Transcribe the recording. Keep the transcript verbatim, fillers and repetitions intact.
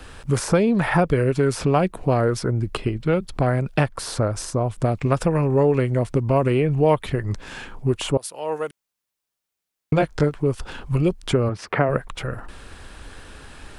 The same habit is likewise indicated by an excess of that lateral rolling of the body in walking, which was already connected with voluptuous character.